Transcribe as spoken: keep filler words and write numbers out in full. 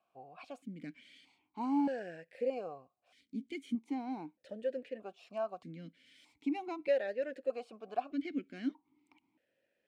어 하셨습니다. 아 그래요. 이때 진짜 전조등 켜는 거 중요하거든요. 김혜영과 함께 라디오를 듣고 계신 분들 한번 해 볼까요?